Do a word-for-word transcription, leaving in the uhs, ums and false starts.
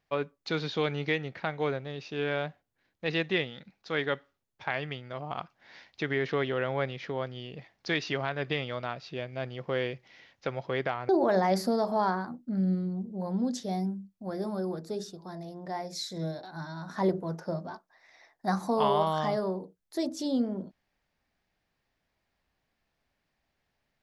呃，就是说你给你看过的那些那些电影做一个排名的话，就比如说有人问你说你最喜欢的电影有哪些，那你会怎么回答呢？对我来说的话，嗯，我目前我认为我最喜欢的应该是呃《哈利波特》吧，然后还哦有最近